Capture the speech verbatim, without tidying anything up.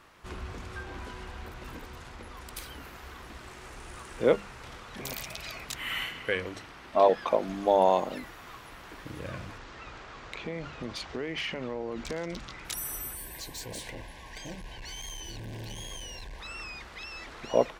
Yep. Failed. Oh, come on. Yeah. Okay, inspiration, roll again. Successful. Okay. Locked.